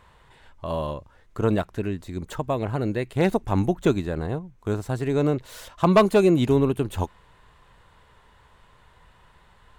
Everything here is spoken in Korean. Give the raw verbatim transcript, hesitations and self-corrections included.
어, 그런 약들을 지금 처방을 하는데 계속 반복적이잖아요. 그래서 사실 이거는 한방적인 이론으로 좀 적